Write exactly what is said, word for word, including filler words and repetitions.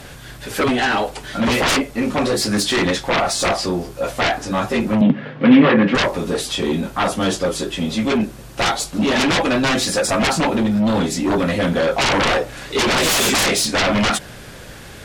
for filling it out. I mean, in context of this tune, it's quite a subtle effect, and I think when you when you hear the drop of this tune, as most dubstep tunes, you wouldn't. That's yeah, you're not going to notice that sound. That's not going to be the noise that you're going to hear and go, oh right, it makes it. I mean, that's